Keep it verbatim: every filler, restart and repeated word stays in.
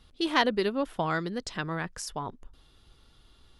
He had a bit of a farm in the tamarack swamp.